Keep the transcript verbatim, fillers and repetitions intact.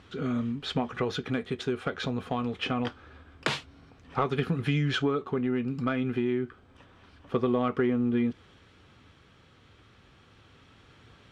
um, smart controls are connected to the effects on the final channel, how the different views work when you're in main view for the library and the